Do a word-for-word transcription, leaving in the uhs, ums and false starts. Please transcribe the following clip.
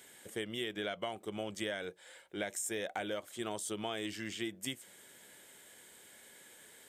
F M I et de la Banque mondiale. L'accès à leur financement est jugé difficile.